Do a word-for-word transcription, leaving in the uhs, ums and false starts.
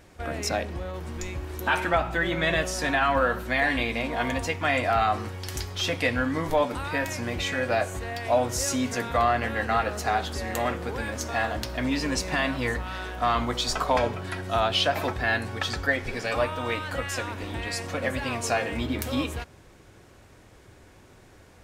inside. After about thirty minutes to an hour of marinating, I'm going to take my um, chicken, remove all the pits, and make sure that all the seeds are gone and they're not attached, because we don't want to put them in this pan. I'm, I'm using this pan here, um, which is called uh, Scheffel pan, which is great because I like the way it cooks everything. You just put everything inside at medium heat.